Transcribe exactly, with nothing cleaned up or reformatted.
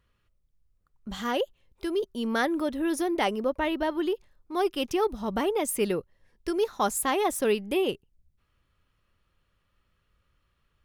ভাই, তুমি ইমান গধুৰ ওজন দাঙিব পাৰিবা বুলি মই কেতিয়াও ভবাই নাছিলো! তুমি সঁচাই আচৰিত দেই!